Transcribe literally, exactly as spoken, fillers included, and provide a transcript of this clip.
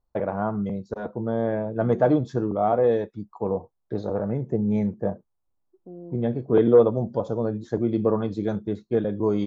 grammi, cioè come la metà di un cellulare piccolo, pesa veramente niente. Mm. Quindi anche quello, dopo un po', sai, quando segui i libroni giganteschi che leggo